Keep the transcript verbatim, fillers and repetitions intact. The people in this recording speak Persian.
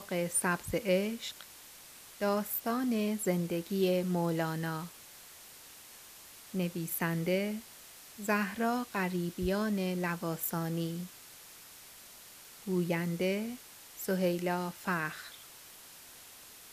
باغ سبز عشق، داستان زندگی مولانا. نویسنده زهرا غریبیان لواسانی. گوینده سهیلا فخر.